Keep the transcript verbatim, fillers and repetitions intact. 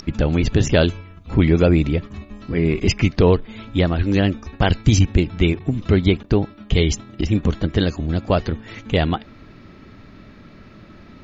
invitado muy especial, Julio Gaviria, eh, escritor y además un gran partícipe de un proyecto que es, es importante en la Comuna cuatro, que llama